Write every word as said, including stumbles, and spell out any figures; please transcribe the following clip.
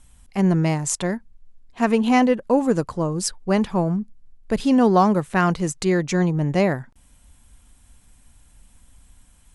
And the master, having handed over the clothes, went home, but he no longer found his dear journeyman there.